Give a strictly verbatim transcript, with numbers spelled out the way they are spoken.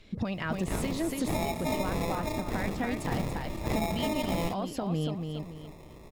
point out decisions to stick with Blackbox's proprietary type conveniently also mean